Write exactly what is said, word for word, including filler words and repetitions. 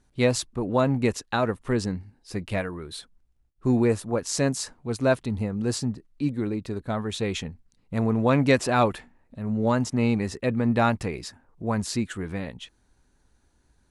"Yes, but one gets out of prison," said Caderousse, who with what sense was left in him listened eagerly to the conversation. "And when one gets out, and one's name is Edmond Dantès, one seeks revenge."